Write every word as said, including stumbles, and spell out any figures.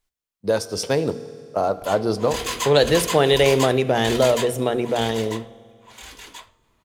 that's sustainable. I, I just don't. Well, at this point, it ain't money buying love. It's money buying